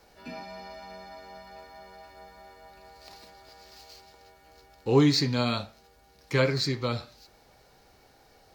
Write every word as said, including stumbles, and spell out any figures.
Oi sinä kärsivä,